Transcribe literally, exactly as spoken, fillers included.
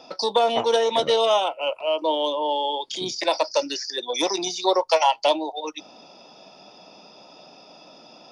昨晩ぐらいまではあの気にしてなかったんですけれども、夜にじ頃からダム放流